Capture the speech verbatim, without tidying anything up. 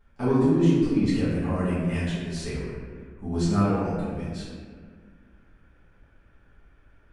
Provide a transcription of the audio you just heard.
"I will do as you please, Captain Harding," answered the sailor, who was not at all convinced.